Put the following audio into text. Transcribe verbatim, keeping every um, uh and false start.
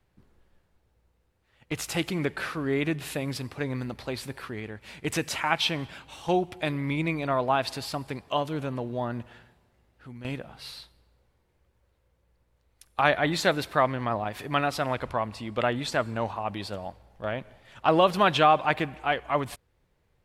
It's taking the created things and putting them in the place of the Creator. It's attaching hope and meaning in our lives to something other than the one who made us. I, I used to have this problem in my life. It might not sound like a problem to you, but I used to have no hobbies at all, right? I loved my job. I could, I, I would